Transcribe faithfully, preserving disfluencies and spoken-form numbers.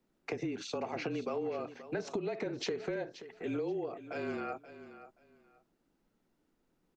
كتير الصراحه، عشان يبقى هو الناس كلها كانت شايفاه اللي هو آه